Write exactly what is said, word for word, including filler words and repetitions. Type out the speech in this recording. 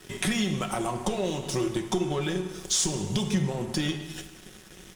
crimes à l'encontre des Congolais sont documentés